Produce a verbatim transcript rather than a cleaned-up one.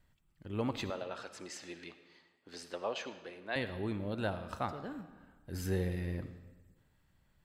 לא מקשיבה ללחץ מסביבי, וזה דבר שהוא בעיניי ראוי מאוד להערכה. תודה. זה...